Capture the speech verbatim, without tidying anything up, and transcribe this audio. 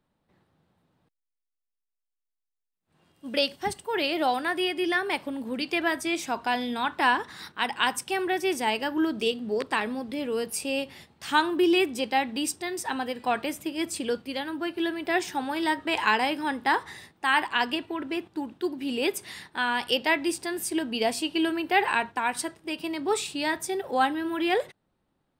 Breakfast করে রওনা দিয়ে দিলাম। এখন ঘড়িতে বাজে সকাল নটা। আর আজকে আমরা যে জায়গাগুলো দেখব তার মধ্যে রয়েছে থাং ভিলেজ, যেটার ডিস্টেন্স আমাদের কটেজ থেকে ছিল তিরানব্বই কিলোমিটার, সময় লাগবে আড়াই ঘন্টা। তার আগে পড়বে তুর্তুক ভিলেজ, এটার ডিস্টেন্স ছিল বিরাশি কিলোমিটার। আর তার সাথে দেখে নেব সিয়াচেন ওয়ার মেমোরিয়াল,